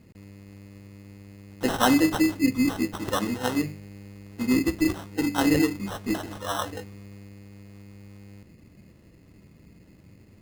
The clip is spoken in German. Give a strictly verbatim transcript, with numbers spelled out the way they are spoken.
Es handelt sich für diese Zusammenhänge lediglich um eine Logistikfrage.